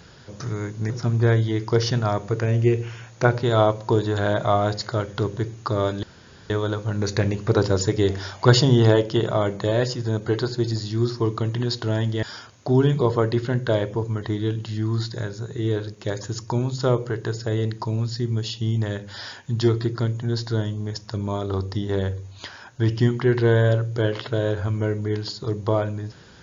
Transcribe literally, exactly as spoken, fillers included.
नहीं समझा ये क्वेश्चन आप बताएंगे ताकि आपको जो है आज का टॉपिक का लेवल ऑफ अंडरस्टैंडिंग पता चल सके। क्वेश्चन ये है कि आ dash is an apparatus which is used for continuous drying and cooling of a different type of material used as air gases। कौन सा apparatus है, यानी कौन सी मशीन है जो कि कंटिन्यूस ड्राइंग में इस्तेमाल होती है। Vacuum dryer, belt dryer, hammer mills और बॉल मिल्स।